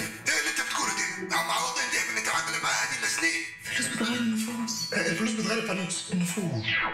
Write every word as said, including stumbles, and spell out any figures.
ايه اللي انت بتقوله ده؟ هم معوضين ليه من نتعامل مع هذه السنين؟ الفلوس بتغير النفوس. الفلوس بتغير الفانوس النفوس.